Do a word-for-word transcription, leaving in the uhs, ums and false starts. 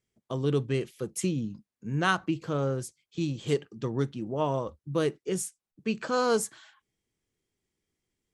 a little bit fatigued, not because he hit the rookie wall, but it's because